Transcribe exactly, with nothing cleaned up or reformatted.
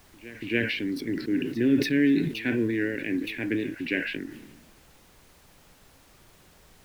Projections include military, cavalier, and cabinet projection.